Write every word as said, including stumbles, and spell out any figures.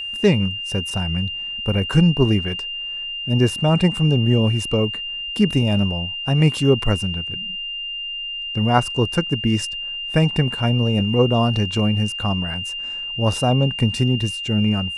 "Thing," said Simon, but I couldn't believe it. And dismounting from the mule, he spoke, "Keep the animal. I make you a present of it." The rascal took the beast, thanked him kindly, and rode on to join his comrades, while Simon continued his journey on